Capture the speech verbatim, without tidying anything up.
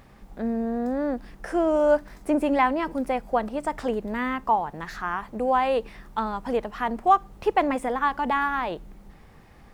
อืมคือจริงๆแล้วเนี่ยคุณเจควรที่จะคลีนหน้าก่อนนะคะด้วยผลิตภัณฑ์พวกที่เป็นไมเซล่าก็ได้